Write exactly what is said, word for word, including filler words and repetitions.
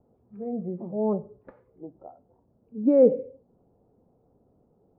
Bring the phone. Look at. Yeah.